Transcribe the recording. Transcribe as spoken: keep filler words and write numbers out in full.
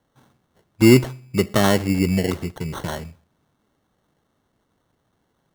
Dit bepaalt hoe je morgen kunt zijn.